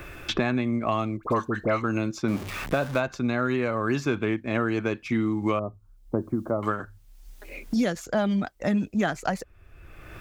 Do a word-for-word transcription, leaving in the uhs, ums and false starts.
standing on corporate governance, and that that's an area, or is it an area that you uh, that you cover? Yes, um, and yes, I